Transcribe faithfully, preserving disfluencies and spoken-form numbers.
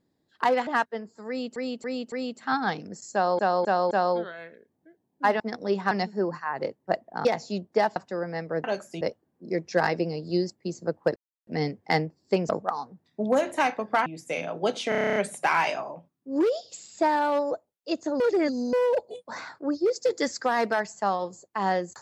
I've had it happen three, three, three, three times. So, so, so, so right. I don't know who had it, but um, yes, you definitely have to remember that you're driving a used piece of equipment and things are wrong. What type of product do you sell? What's your style? We sell, it's a little, we used to describe ourselves as